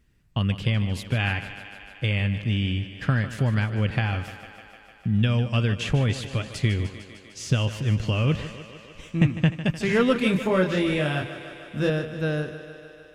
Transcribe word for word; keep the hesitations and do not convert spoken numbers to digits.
on the camel's back, and the current format would have no other choice but to self-implode. Mm. So you're looking for the uh, the the